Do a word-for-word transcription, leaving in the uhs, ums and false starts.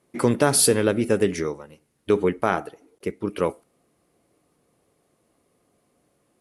che contasse nella vita del giovane, dopo il padre, che purtroppo